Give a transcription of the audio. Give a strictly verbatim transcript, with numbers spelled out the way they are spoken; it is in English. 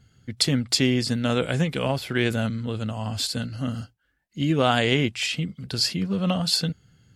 Tim T's another. I think all three of them live in Austin. Huh? Eli H. He, does he live in Austin?